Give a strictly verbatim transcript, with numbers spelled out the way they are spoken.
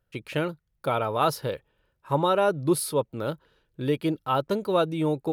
शिक्षण कारावास है, हमारा दुःस्वप्न, लेकिन आतंकवादियों को